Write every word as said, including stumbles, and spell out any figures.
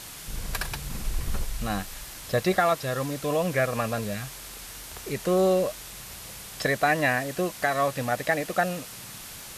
Nah, jadi kalau jarum itu longgar teman-teman ya, itu ceritanya itu kalau dimatikan itu kan